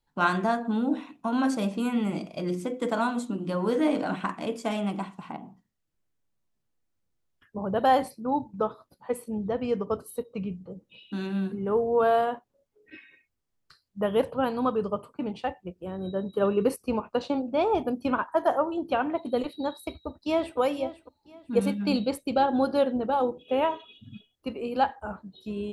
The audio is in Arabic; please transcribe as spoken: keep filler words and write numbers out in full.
وعندها طموح، هما شايفين ان الست طالما مش متجوزة يبقى محققتش اي نجاح في حياتها. ما هو ده بقى اسلوب ضغط، بحس ان ده بيضغط الست جدا. امم. اللي هو ده غير طبعا ان هما بيضغطوكي من شكلك، يعني ده انت لو لبستي محتشم، ده ده انت معقده قوي، انت عامله كده ليه في نفسك؟ فكيها شويه يا ستي، امم. لبستي بقى مودرن بقى وبتاع، تبقي لا انت